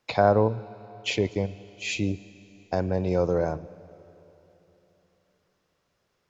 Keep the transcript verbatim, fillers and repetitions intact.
cattle, chicken, sheep, and many other animals.